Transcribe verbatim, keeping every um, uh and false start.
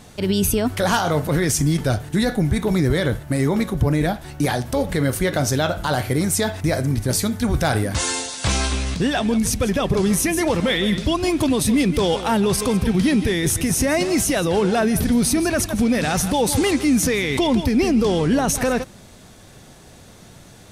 servicio. Claro, pues vecinita, yo ya cumplí con mi deber. Me llegó mi cuponera y al toque me fui a cancelar a la gerencia de administración tributaria. La Municipalidad Provincial de Guarmey pone en conocimiento a los contribuyentes que se ha iniciado la distribución de las cuponeras dos mil quince, conteniendo las características